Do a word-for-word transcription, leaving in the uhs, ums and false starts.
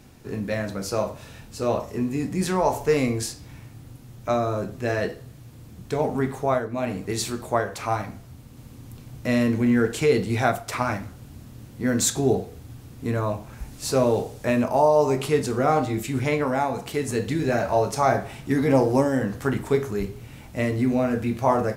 in bands myself. So and th these are all things uh, that don't require money. They just require time. And when you're a kid, you have time. You're in school, you know. So, and all the kids around you, if you hang around with kids that do that all the time, you're gonna learn pretty quickly, and you want to be part of that